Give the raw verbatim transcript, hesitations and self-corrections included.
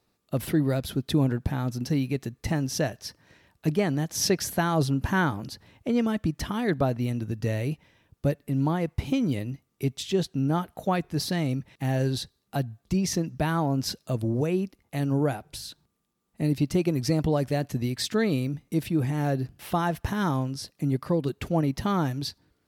of three reps with two hundred pounds until you get to ten sets. Again, that's six thousand pounds. And you might be tired by the end of the day, but in my opinion, it's just not quite the same as a decent balance of weight and reps. And if you take an example like that to the extreme, if you had five pounds and you curled it twenty times,